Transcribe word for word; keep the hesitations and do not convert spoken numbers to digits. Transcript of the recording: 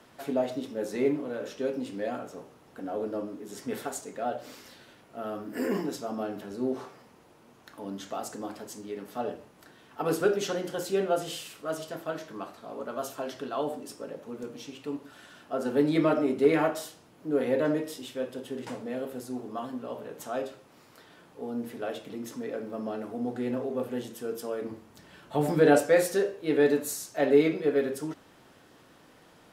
vielleicht nicht mehr sehen oder stört nicht mehr, also genau genommen ist es mir fast egal. Das war mal ein Versuch und Spaß gemacht hat es in jedem Fall. Aber es würde mich schon interessieren, was ich, was ich da falsch gemacht habe oder was falsch gelaufen ist bei der Pulverbeschichtung. Also wenn jemand eine Idee hat, nur her damit. Ich werde natürlich noch mehrere Versuche machen im Laufe der Zeit und vielleicht gelingt es mir irgendwann mal eine homogene Oberfläche zu erzeugen. Hoffen wir das Beste, ihr werdet es erleben, ihr werdet zuschauen.